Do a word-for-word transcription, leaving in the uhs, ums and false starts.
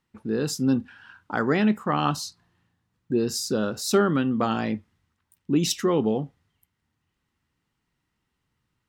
this. And then I ran across this uh, sermon by Lee Strobel